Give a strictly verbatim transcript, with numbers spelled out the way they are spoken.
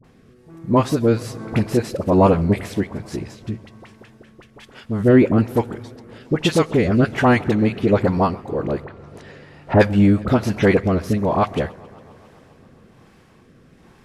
Most of us consist of a lot of mixed frequencies. We're very unfocused, which is okay. I'm not trying to make you like a monk or like have you concentrate upon a single object.